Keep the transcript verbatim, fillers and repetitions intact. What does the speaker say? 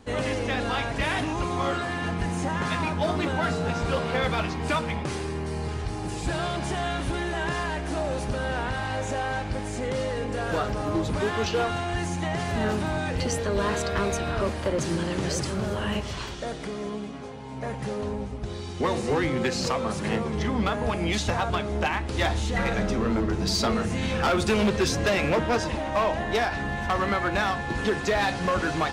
His dad, my dad is a murderer. And the only person I still care about is dumping him. Sometimes when I close my eyes, I pretend what, you lose a poop or so? No, just the last ounce of hope that his mother was still alive. Where were you this summer, man? Do you remember when you used to have my back? Yeah, I, I do remember this summer. I was dealing with this thing. What was it? Oh, yeah, I remember now. Your dad murdered my...